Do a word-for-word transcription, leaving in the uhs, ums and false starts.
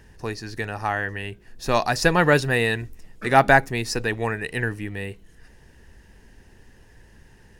place is going to hire me. So I sent my resume in. They got back to me, said they wanted to interview me.